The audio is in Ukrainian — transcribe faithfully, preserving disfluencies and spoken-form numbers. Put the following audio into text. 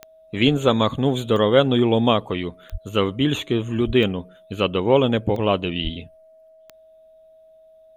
Він замахнув здоровенною ломакою, завбільшки в людину, й задоволене погладив її.